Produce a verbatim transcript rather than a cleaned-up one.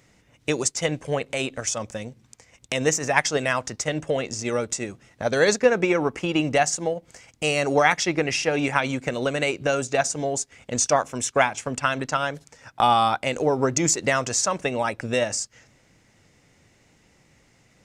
it was ten point eight or something. And this is actually now to ten point zero two. Now there is going to be a repeating decimal, and we're actually going to show you how you can eliminate those decimals and start from scratch from time to time, uh, and or reduce it down to something like this.